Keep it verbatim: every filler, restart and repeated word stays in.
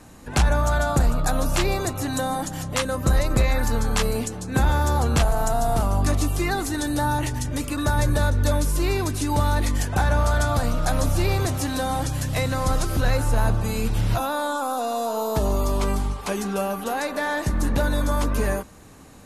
I don't wanna wait, I don't seem it to know. Ain't no playing games with me, no, no. Got your feels in a knot, make your mind up, don't see what you want. I don't wanna wait, I don't seem it to know. Ain't no other place I'd be, oh. How you love like that, tu donnes mon cœur.